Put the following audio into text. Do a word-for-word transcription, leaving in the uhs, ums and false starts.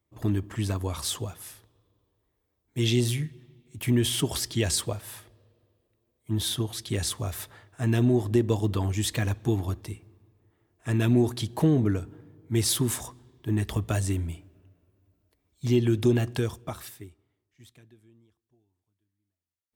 pour ne plus avoir soif. Mais Jésus est une source qui a soif, une source qui a soif, un amour débordant jusqu'à la pauvreté, un amour qui comble mais souffre de n'être pas aimé. Il est le donateur parfait jusqu'à devenir